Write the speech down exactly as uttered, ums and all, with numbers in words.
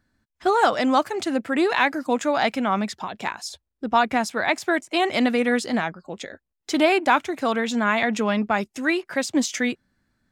Hello, and welcome to the Purdue Agricultural Economics Podcast, the podcast for experts and innovators in agriculture. Today, Doctor Kilders and I are joined by three Christmas tree